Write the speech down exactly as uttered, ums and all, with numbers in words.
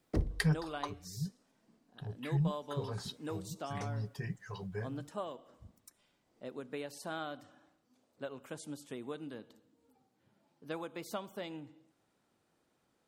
No lights, uh, no bubbles, no star on the top. It would be a sad little Christmas tree, wouldn't it? There would be something